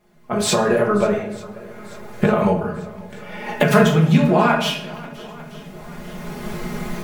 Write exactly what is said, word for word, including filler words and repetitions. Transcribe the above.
I'm sorry to everybody. You know, I'm over it. And friends, when you watch